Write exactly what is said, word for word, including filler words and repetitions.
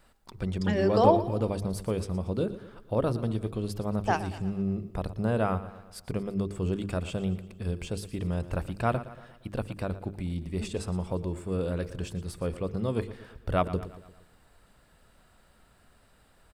będzie mogli ładu- ładować nam swoje samochody oraz będzie wykorzystywana tak. przez ich partnera, z którym będą tworzyli car sharing przez firmę Traficar i Traficar kupi dwieście samochodów elektrycznych do swojej floty nowych. Prawdopodobnie